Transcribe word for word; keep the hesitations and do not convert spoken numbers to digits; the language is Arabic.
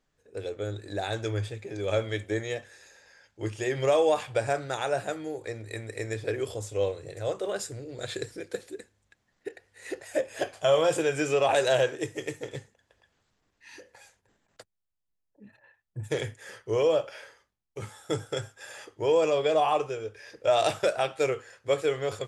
غالبا اللي عنده مشاكل وهم الدنيا، وتلاقيه مروح بهم على همه ان ان ان فريقه خسران. يعني هو انت ناقص هموم عشان انت او مثلا زيزو راح الاهلي وهو وهو لو جاله عرض اكتر باكتر من مية وخمسين